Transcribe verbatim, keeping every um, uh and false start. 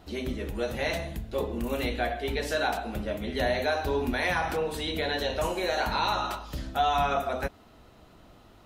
की जरूरत है, तो उन्होंने कहा ठीक है सर आपको मंजा मिल जाएगा। तो मैं आप लोगों से ये कहना चाहता हूँ कि अगर आप आ, पता